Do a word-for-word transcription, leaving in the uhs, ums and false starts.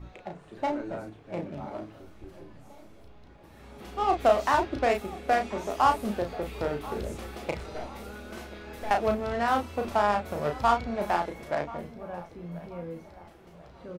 to prolonged pain are harmful to people. Also, algebraic expressions are often just referred to as expressions. That when we're announced for class and we're talking about expressions, what I've seen here is